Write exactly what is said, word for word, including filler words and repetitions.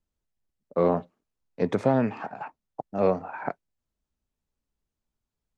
اه انتوا فعلا ح- اه ح-